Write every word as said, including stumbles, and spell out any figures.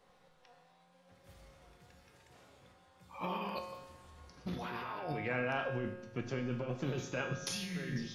Wow! We got it out. We between the both of us. That was